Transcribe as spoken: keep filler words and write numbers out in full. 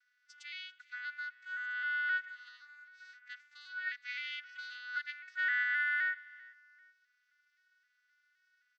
Drink from a bottle before they fold and clap.